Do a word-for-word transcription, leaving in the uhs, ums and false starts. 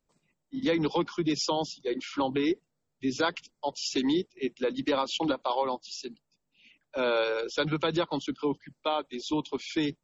il y a une recrudescence, il y a une flambée des actes antisémites et de la libération de la parole antisémite. Euh, ça ne veut pas dire qu'on ne se préoccupe pas des autres faits